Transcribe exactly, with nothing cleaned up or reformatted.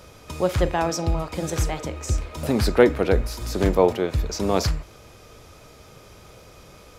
with the Bowers and Wilkins aesthetics. I think it's a great project to be involved with. It's a nice